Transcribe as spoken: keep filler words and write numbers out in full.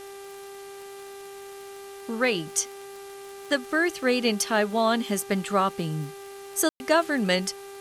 Rate. The birth rate in Taiwan has been dropping, so the government